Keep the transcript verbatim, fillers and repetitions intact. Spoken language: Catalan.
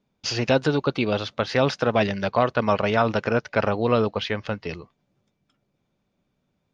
Les necessitats educatives especials treballen d'acord amb el Reial Decret que regula l'educació infantil.